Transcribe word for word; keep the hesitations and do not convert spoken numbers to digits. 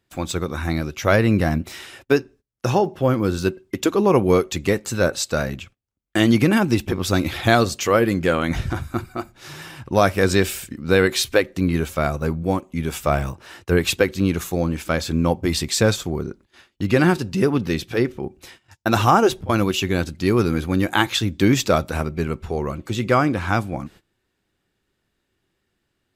once I got the hang of the trading game. But the whole point was that it took a lot of work to get to that stage. And you're going to have these people saying, how's trading going? Like as if they're expecting you to fail. They want you to fail. They're expecting you to fall on your face and not be successful with it. You're going to have to deal with these people. And the hardest point at which you're going to have to deal with them is when you actually do start to have a bit of a poor run, because you're going to have one.